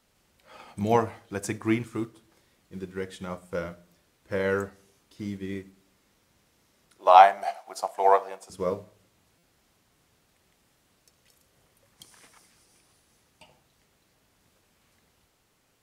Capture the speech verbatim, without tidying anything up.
more, let's say, green fruit in the direction of uh, pear, kiwi, lime with some floral hints as well.